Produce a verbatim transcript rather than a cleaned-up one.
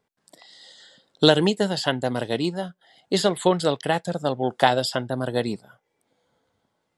L'ermita de Santa Margarida és al fons del cràter del volcà de Santa Margarida.